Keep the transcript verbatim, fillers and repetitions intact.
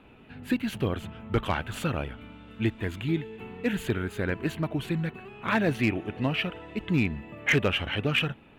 سيتي ستارز بقاعة السرايا. للتسجيل ارسل رسالة باسمك وسنك على صفر اتناشر اتنين حداشر حداشر